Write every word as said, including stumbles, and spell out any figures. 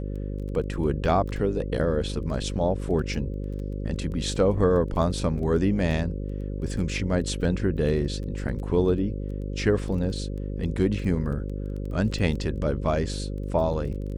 but to adopt her the heiress of my small fortune, and to bestow her upon some worthy man, with whom she might spend her days in tranquillity, cheerfulness, and good humor, untainted by vice, folly,